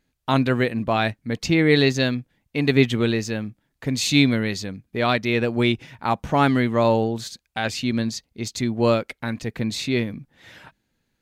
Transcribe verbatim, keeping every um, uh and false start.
underwritten by materialism, individualism, consumerism, the idea that we, our primary roles as humans is to work and to consume.